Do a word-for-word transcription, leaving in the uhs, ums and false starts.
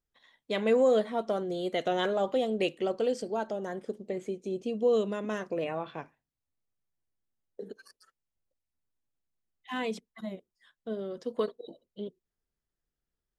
ยังไม่เวอร์เท่าตอนนี้แต่ตอนนั้นเราก็ยังเด็กเราก็รู้สึกว่าตอนนั้นคือมันเป็นซีจีที่เวอร์มากๆแล้วอะค่ะใช่ใช่เออทุกคนอืม